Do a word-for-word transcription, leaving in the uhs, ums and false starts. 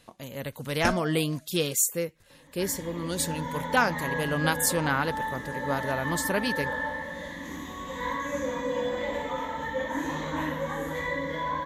E recuperiamo le inchieste che secondo noi sono importanti a livello nazionale per quanto riguarda la nostra vita.